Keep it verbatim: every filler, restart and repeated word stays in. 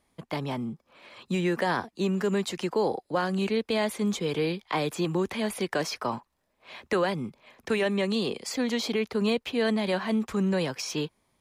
다면 유유가 임금을 죽이고 왕위를 빼앗은 죄를 알지 못하였을 것이고, 또한 도연명이 술주시를 통해 표현하려 한 분노 역시